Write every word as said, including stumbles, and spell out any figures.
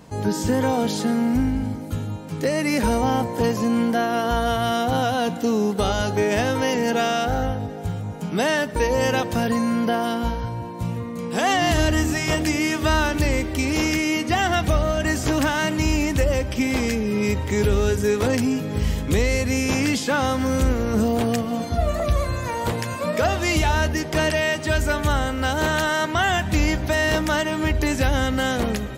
तुझसे रोशन तेरी हवा पे जिंदा, तू बाग है मेरा मैं तेरा परिंदा। है अर्ज़ ये दीवाने की जहाँ बोर सुहानी देखी, एक रोज वही मेरी शाम हो। कभी याद करे जो जमाना, माटी पे मर मिट जाना,